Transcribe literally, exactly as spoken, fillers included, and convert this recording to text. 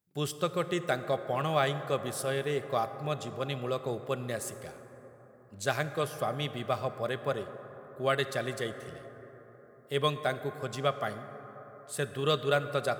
ପୁସ୍ତକଟି ତାଙ୍କ ପଣ ଆଈଙ୍କ ବିଷୟରେ ଏକ ଆତ୍ମଜୀବନୀମୂଳକ ଉପନ୍ୟାସିକା, ଯାହାଙ୍କ ସ୍ୱାମୀ ବିବାହ ପରେ ପରେ କୁଆଡ଼େ ଚାଲିଯାଇଥିଲେ ଏବଂ ତାଙ୍କୁ ଖୋଜିବା ପାଇଁ ସେ ଦୂରଦୂରାନ୍ତ ଯାତ୍ରା